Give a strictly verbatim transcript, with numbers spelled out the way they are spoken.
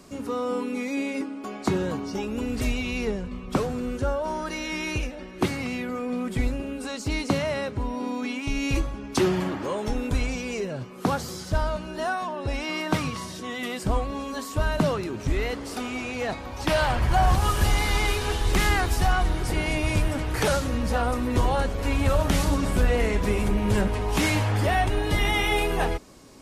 风雨这荆棘中周地，譬如君子气节不移，九龙壁画上流离，历史从此衰落又崛起，这楼林却长青，铿锵落地犹如碎冰。